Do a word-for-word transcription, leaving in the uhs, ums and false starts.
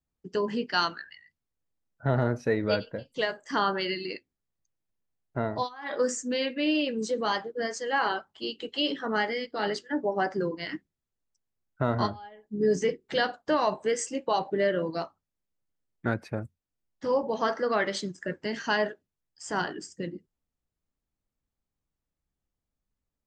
दो ही काम है मेरे। हाँ हाँ सही बात एक है। ही क्लब था मेरे लिए। हाँ और उसमें भी मुझे बाद में पता चला कि क्योंकि हमारे कॉलेज में ना बहुत लोग हैं, हाँ हाँ। और म्यूजिक क्लब तो ऑब्वियसली पॉपुलर होगा, अच्छा। तो बहुत लोग ऑडिशंस करते हैं हर साल उसके लिए।